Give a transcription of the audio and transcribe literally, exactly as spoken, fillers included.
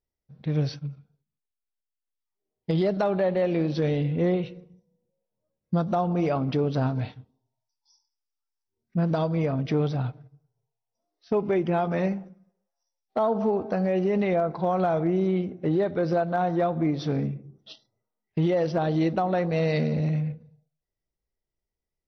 ဒီလိုဆိုရက်တောက်တတ်တဲ့လူဆိုရင်ဟေးမတောင်းမိအောင်ကြိုးစားမယ်မတောင်းမိအောင်ကြိုးစားဆုပ်ပိတ်ထားမယ်တောက်ဖို့တငယ်ချင်းတွေကခေါ်လာပြီးအရက်ပဇာနာရောက်ပြီဆိုရင်အရက်အစာရေတောင်းလိုက်မယ်